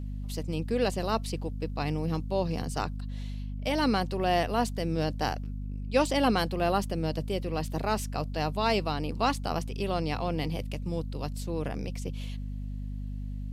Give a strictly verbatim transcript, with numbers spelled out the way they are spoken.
niin kyllä se lapsikuppi painuu ihan pohjan saakka. Elämään tulee lasten myötä, jos elämään tulee lasten myötä tietynlaista raskautta ja vaivaa, niin vastaavasti ilon ja onnen hetket muuttuvat suuremmiksi.